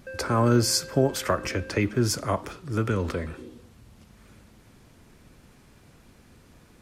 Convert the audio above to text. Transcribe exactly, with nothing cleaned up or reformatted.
Tower's support structure tapers up the building.